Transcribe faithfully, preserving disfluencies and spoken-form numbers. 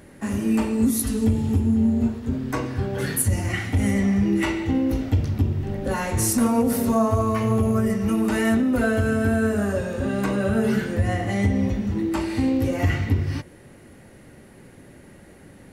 I used to pretend like snowfall in November, and yeah.